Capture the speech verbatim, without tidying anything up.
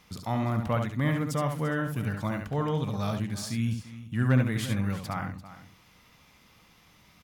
It's online project management software through their client portal that allows you to see your renovation in real time.